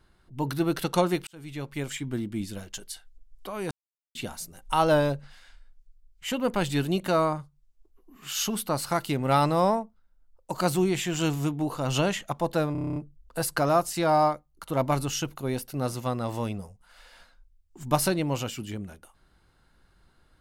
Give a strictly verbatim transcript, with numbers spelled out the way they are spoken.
Bo gdyby ktokolwiek przewidział, pierwsi byliby Izraelczycy. To jest jasne. Ale siódmego października, szósta z hakiem rano, okazuje się, że wybucha rzeź, a potem eskalacja, która bardzo szybko jest nazywana wojną w basenie Morza Śródziemnego.